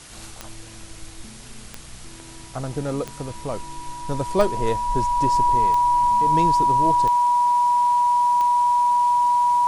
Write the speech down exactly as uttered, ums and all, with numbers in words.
And I'm going to look for the float. Now the float here has disappeared. It means that the water